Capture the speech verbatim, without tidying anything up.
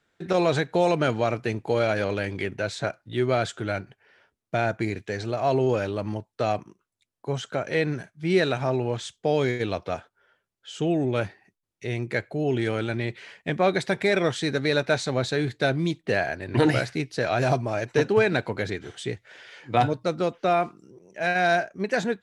tuollaisen kolmen vartin koeajolenkin tässä Jyväskylän pääpiirteisellä alueella, mutta koska en vielä halua spoilata sulle enkä kuulijoille, niin enpä oikeastaan kerro siitä vielä tässä vaiheessa yhtään mitään, ennen kuin pääsit itse ajamaan, ettei tule ennakkokäsityksiä. Väh. Mutta tota, ää, mitäs nyt